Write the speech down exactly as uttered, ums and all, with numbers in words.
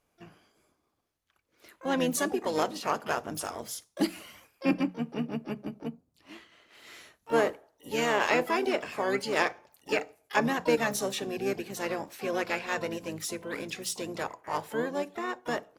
Well, I mean, some people love to talk about themselves. But, yeah, I find it hard to ac yeah, I'm not big on social media because I don't feel like I have anything super interesting to offer like that, but